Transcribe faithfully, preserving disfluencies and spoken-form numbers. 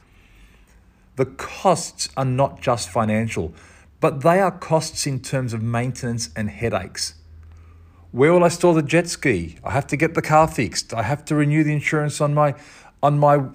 The costs are not just financial, but they are costs in terms of maintenance and headaches. Where will I store the jet ski? I have to get the car fixed. I have to renew the insurance on my on my